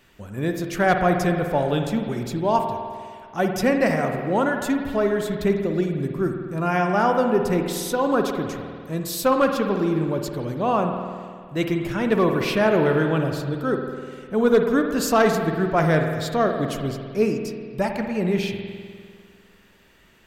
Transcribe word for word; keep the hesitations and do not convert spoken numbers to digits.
one. And it's a trap I tend to fall into way too often. I tend to have one or two players who take the lead in the group, and I allow them to take so much control and so much of a lead in what's going on, they can kind of overshadow everyone else in the group. And with a group the size of the group I had at the start, which was eight, that can be an issue.